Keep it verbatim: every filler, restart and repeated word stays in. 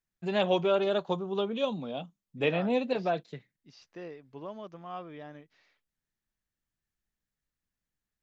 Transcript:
Kendine hobi arayarak hobi bulabiliyor mu ya? Ya Denenir de iş- belki. işte bulamadım abi yani